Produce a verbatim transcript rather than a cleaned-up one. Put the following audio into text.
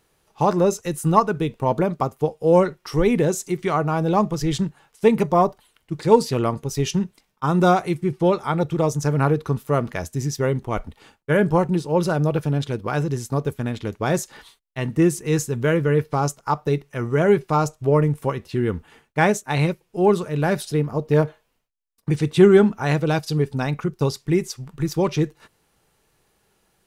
Hodlers, it's not a big problem, but for all traders, if you are now in a long position, think about to close your long position under, if we fall under two thousand seven hundred confirmed, guys. This is very important. Very important is also, I'm not a financial advisor. This is not a financial advice. And this is a very, very fast update, a very fast warning for Ethereum. Guys, I have also a live stream out there with Ethereum. I have a live stream with nine cryptos. Please, please watch it.